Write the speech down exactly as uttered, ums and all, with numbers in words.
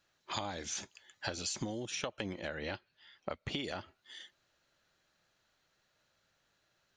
Hythe has a small shopping area, a pier